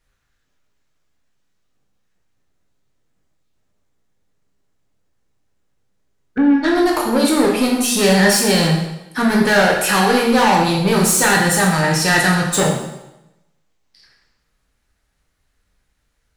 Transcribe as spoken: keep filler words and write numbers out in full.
嗯，他们的口味就有偏甜，而且他们的调味料也没有下的像马来西亚这么重。